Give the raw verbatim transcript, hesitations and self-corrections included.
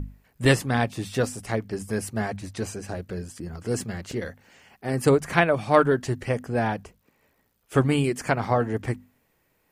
this match is just as hyped as this match is just as hyped as, you know, this match here. And so it's kind of harder to pick that. For me, it's kind of harder to pick